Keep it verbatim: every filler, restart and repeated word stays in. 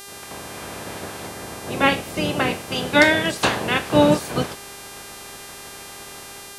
You might see my fingers or knuckles look